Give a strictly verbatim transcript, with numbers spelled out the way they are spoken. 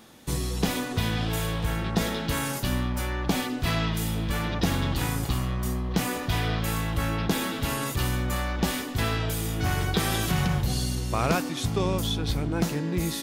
Παρά τις τόσες ανακαινήσεις